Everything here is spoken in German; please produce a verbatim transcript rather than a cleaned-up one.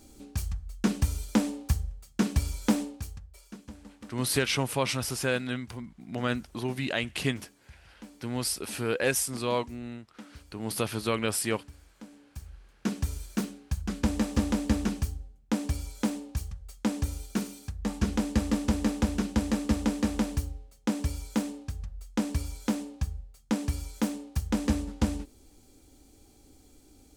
Du musst dir jetzt schon vorstellen, dass das ja in dem Moment so wie ein Kind. Du musst für Essen sorgen, du musst dafür sorgen, dass sie auch